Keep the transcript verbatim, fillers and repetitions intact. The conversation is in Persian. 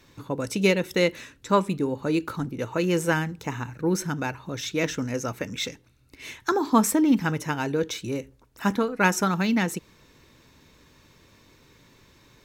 انتخاباتی گرفته تا ویدیوهای کاندیداهای زن که هر روز هم بر حاشیه‌شون اضافه میشه. اما حاصل این همه تقلا چیه؟ حتی رسانه‌های نزدیک